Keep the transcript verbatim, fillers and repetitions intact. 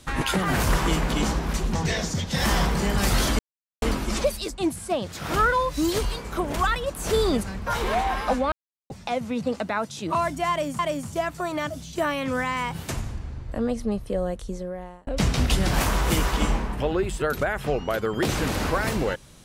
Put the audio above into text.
Can I kick it? Yes, we can. Can I kick it? This is insane. Turtle Mutant Karate Teens. I want to know everything about you. Our dad is, dad is definitely not a giant rat. That makes me feel like he's a rat. Can I kick it? Police are baffled by the recent crime wave.